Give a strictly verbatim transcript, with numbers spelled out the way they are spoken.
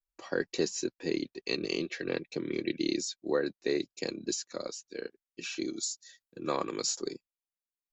participate in internet communities where they can discuss their issues anonymously.